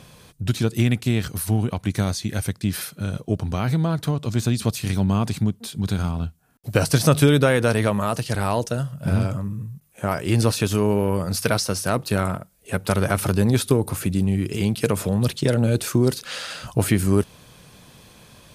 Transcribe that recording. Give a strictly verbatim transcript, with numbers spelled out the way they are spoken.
Doet je dat ene keer voor je applicatie effectief uh, openbaar gemaakt wordt? Of is dat iets wat je regelmatig moet, moet herhalen? Het beste is natuurlijk dat je dat regelmatig herhaalt. Hè. Ja. Um, ja, eens als je zo een stresstest hebt, ja, je hebt daar de effort in gestoken. Of je die nu één keer of honderd keer uitvoert, of je voert